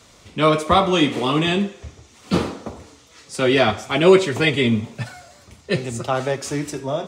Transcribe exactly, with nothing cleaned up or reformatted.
No, it's probably blown in. So yeah, I know what you're thinking. Thinking Tyvek seats at lunch?